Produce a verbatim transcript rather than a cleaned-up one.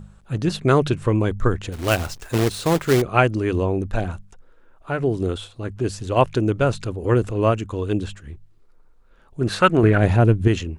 I dismounted from my perch at last and was sauntering idly along the path. Idleness like this is often the best of ornithological industry. When suddenly I had a vision.